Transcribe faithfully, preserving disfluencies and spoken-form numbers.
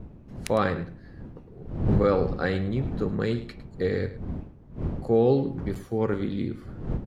Fine. Well, I need to make a call before we leave.